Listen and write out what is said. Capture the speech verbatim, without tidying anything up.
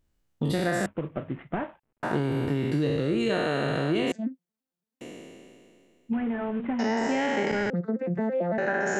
Muchas gracias por participar. Eh, Bueno, muchas gracias.